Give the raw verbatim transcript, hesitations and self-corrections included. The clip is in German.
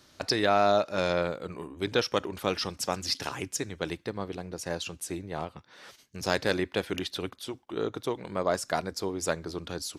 hatte ja äh, einen Wintersportunfall schon zwanzig dreizehn. Überlegt er mal, wie lange das her ist, schon zehn Jahre. Und seither lebt er völlig zurückgezogen und man weiß gar nicht so, wie sein Gesundheitszustand